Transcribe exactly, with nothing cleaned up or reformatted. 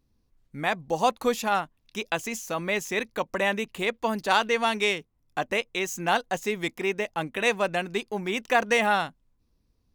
ਮੈਂ ਬਹੁਤ ਖੁਸ਼ ਹਾਂ ਕਿ ਅਸੀਂ ਸਮੇਂ ਸਿਰ ਕੱਪੜਿਆਂ ਦੀ ਖੇਪ ਪਹੁੰਚਾ ਦੇਵਾਂਗੇ ਅਤੇ ਇਸ ਨਾਲ ਅਸੀਂ ਵਿਕਰੀ ਦੇ ਅੰਕੜੇ ਵਧਣ ਦੀ ਉਮੀਦ ਕਰਦੇ ਹਾਂ।